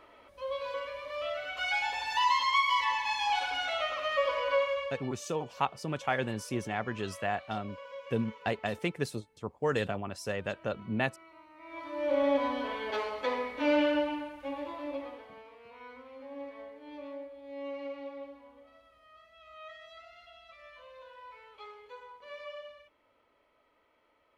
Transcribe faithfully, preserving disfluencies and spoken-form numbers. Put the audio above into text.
It was so hot, so much higher than his season averages that um, the I, I think this was reported, I want to say, that the Mets